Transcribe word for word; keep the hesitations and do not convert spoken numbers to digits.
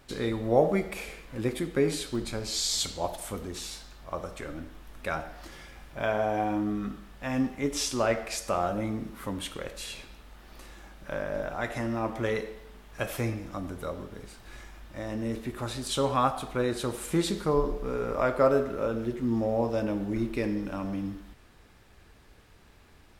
A Warwick electric bass, which I swapped for this other German guy. Um, and it's like starting from scratch. Uh, I cannot play a thing on the double bass. And it's because it's so hard to play, it's so physical. Uh, I got it a little more than a week, and I mean,